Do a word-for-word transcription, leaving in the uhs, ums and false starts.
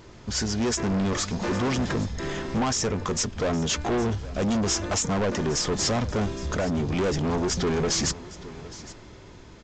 С известным нью-йоркским художником, мастером концептуальной школы, одним из основателей соцарта, крайне влиятельного в истории российского